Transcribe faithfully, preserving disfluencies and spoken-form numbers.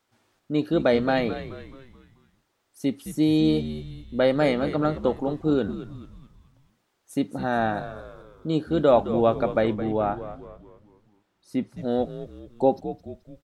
นี่คือใบไม้สิบสี่ใบไม้มันกำลังตกลงพื้นสิบห้านี่คือดอกบัวกับใบบัวสิบหกกบ